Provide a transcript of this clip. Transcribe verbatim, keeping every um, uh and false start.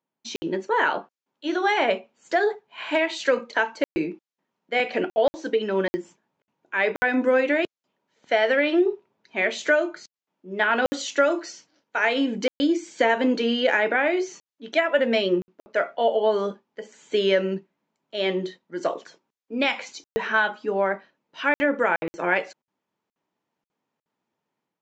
machine as well. Either way, still hair stroke tattoo. They can also be known as eyebrow embroidery, feathering, hair strokes, nano strokes, five D, seven D eyebrows. You get what I mean, but they're all the same end result. Next, you have your powder brows, alright?